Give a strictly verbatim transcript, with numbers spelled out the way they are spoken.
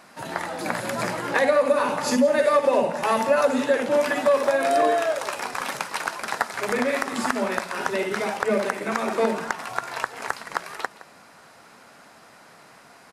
Eccolo qua, Simone Gobbo, applausi del pubblico per lui. Complimenti Simone, atletica, io te Marco.